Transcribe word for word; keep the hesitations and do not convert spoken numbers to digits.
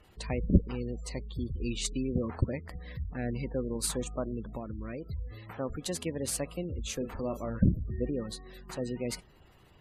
type in TechGeek H D real quick and hit the little search button at the bottom right. Now if we just give it a second, it should pull up our videos. So as you guys